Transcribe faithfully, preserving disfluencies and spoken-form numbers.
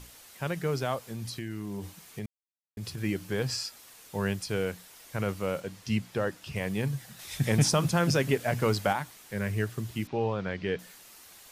kind of goes out into in, into the abyss or into kind of a, a deep, dark canyon. And sometimes I get echoes back and I hear from people and I get